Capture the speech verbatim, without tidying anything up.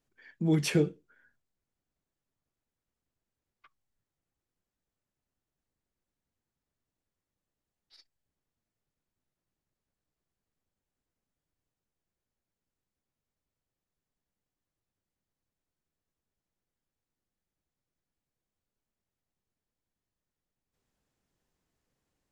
Mucho.